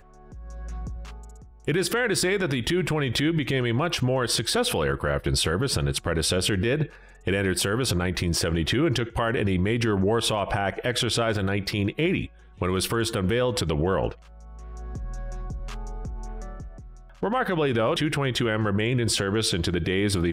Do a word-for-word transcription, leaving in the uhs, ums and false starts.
It is fair to say that the two twenty-two became a much more successful aircraft in service than its predecessor did. It entered service in nineteen seventy-two and took part in a major Warsaw Pact exercise in nineteen eighty, when it was first unveiled to the world. Remarkably though, two twenty-two M remained in service into the days of the